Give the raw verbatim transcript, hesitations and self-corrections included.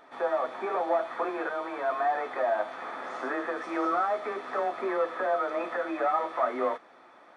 Kilowatt three Romeo America. This is United Tokyo seven Italy Alpha. Your